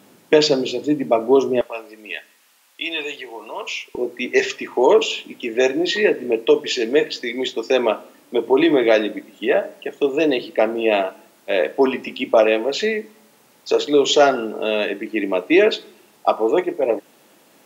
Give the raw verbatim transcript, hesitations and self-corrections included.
πέσαμε σε αυτή την παγκόσμια πανδημία. Είναι δε γεγονός ότι ευτυχώς η κυβέρνηση αντιμετώπισε μέχρι στιγμής το θέμα με πολύ μεγάλη επιτυχία και αυτό δεν έχει καμία ε, πολιτική παρέμβαση. Σας λέω σαν ε, επιχειρηματίας, από εδώ και πέρα